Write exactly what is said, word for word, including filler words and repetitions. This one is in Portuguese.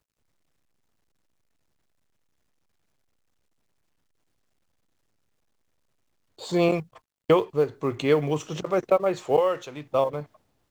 Sim, eu, porque o músculo já vai estar mais forte ali e tal, né?